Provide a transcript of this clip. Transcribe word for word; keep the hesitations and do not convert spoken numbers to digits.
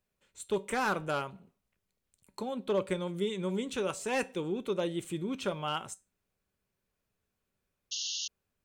Stoccarda contro che non, vi, non vince da sette, ho voluto dargli fiducia ma